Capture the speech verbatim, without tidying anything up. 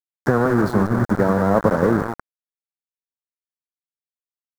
esa movilización no significaba nada para ellos.